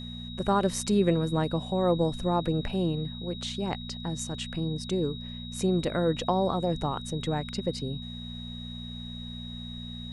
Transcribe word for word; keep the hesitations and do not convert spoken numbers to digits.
The thought of Stephen was like a horrible throbbing pain, which yet, as such pains do, seemed to urge all other thoughts into activity.